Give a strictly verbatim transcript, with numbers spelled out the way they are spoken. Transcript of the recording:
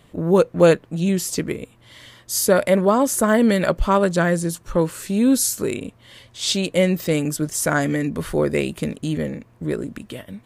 what what used to be. So, and while Simon apologizes profusely, she ends things with Simon before they can even really begin.